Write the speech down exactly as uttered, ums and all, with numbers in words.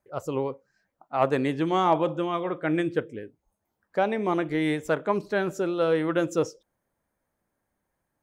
అసలు అది నిజమా అబద్ధమా కూడా ఖండించట్లేదు. కానీ మనకి సర్కమ్స్టాన్షియల్ ఎవిడెన్సెస్